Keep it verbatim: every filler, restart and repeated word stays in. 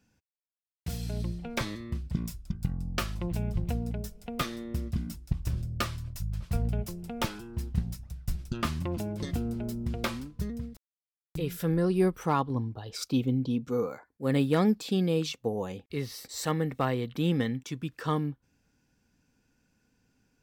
A Familiar Problem by Stephen D. Brewer. When a young teenage boy is summoned by a demon to become